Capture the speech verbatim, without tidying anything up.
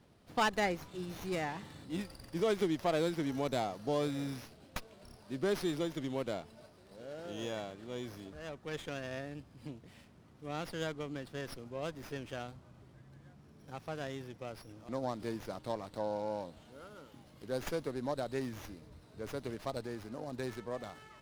Father is easier. It's, it's not to be father, it's not to be mother, but the best way is not to be mother. Yeah, yeah, it's not easy. That's your question, eh? You answer your government first, but all the same, sha. Our father is the person. No one there is at all, at all. Yeah. If they say to be mother, they easy. They say to be father, they easy. No one there is the brother.